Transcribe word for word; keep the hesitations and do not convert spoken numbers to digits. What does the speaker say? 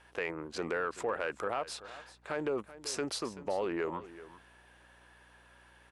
things in their forehead, perhaps kind of sense of volume.